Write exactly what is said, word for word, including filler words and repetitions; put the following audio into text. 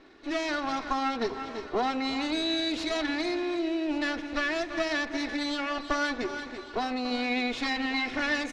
وقد ومن شر النفاثات في العقد ومن شر حاسد